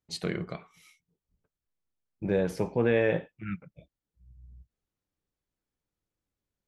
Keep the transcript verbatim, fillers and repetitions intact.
地というか。で、そこで、